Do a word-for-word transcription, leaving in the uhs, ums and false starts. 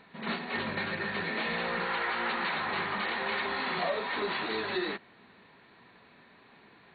Out to T V.